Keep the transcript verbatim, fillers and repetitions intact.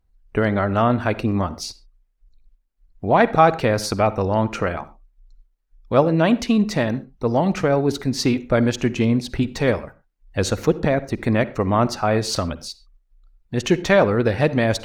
during our non-hiking months. Why podcasts about the Long Trail? Well, in nineteen ten, the Long Trail was conceived by Mister James P. Taylor as a footpath to connect Vermont's highest summits. Mister Taylor, the headmaster